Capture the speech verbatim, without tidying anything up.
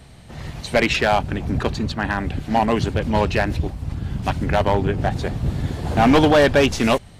It's very sharp and it can cut into my hand. Mono's a bit more gentle. I can grab hold of it better. Now another way of baiting up